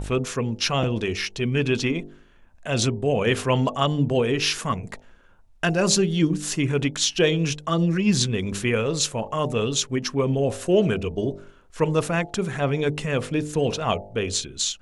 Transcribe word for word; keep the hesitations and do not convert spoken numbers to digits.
suffered from childish timidity, as a boy from unboyish funk, and as a youth he had exchanged unreasoning fears for others which were more formidable from the fact of having a carefully thought-out basis.